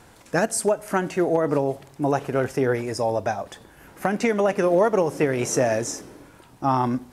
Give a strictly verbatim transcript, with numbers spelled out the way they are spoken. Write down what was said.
That's what frontier orbital molecular theory is all about. Frontier molecular orbital theory says, um,